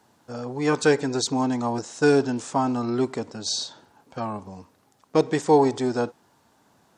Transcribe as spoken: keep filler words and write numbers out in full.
Uh, we are taking this morning our third and final look at this parable. But before we do that,